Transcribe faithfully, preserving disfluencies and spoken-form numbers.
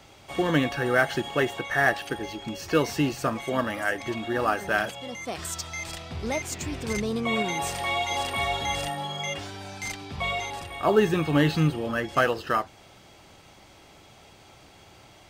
forming until you actually place the patch, because you can still see some forming. I didn't realize that. It's been affixed. Let's treat the remaining wounds. All these inflammations will make vitals drop.